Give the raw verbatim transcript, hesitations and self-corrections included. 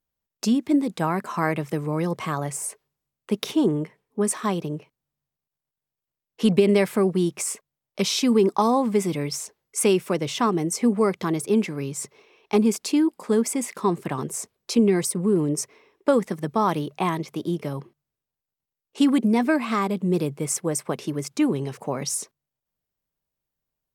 Deep in the dark heart of the royal palace, the king was hiding. He'd been there for weeks, eschewing all visitors, save for the shamans who worked on his injuries, and his two closest confidants to nurse wounds, both of the body and the ego. He would never had admitted this was what he was doing, of course.